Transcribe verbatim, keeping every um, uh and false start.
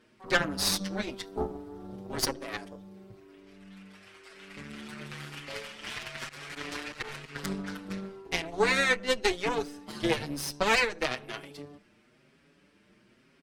Down the street was a battle. And where did the youth get inspired that night?